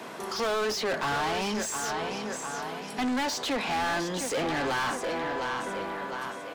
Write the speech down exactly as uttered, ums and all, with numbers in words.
Close your eyes and rest your hands in your lap.